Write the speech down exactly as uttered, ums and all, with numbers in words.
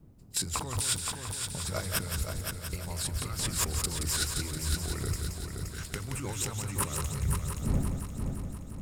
Sinds kort onze eigen emancipatie voltooid worden. Dan moeten we ons daar maar niet